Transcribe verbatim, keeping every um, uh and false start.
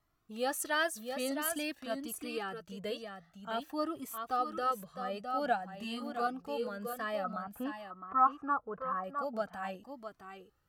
यशराज फिल्म्सले प्रतिक्रिया दिँदै आफूहरू स्तब्ध भएको र देवगनको मनसायमाथि प्रश्न उठाएको बताए।